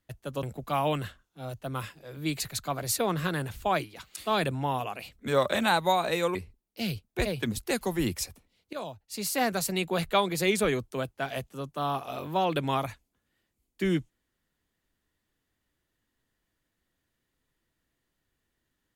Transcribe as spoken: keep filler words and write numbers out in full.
että ton, kuka on ää, tämä viiksikäs kaveri. Se on hänen faija, taidemaalari. Joo, enää vaan ei ollut ei, pettymys, ei. Tekoviikset. Joo, siis sehän tässä niinku ehkä onkin se iso juttu, että, että tota Valdemar-tyyppi